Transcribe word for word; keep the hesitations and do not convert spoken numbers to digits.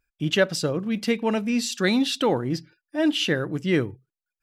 Each episode, we take one of these strange stories and share it with you.